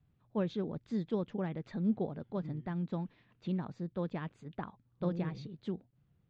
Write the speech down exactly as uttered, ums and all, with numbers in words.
或者是我制作出来的成果的过程当中，请老师多加指导，多加协助。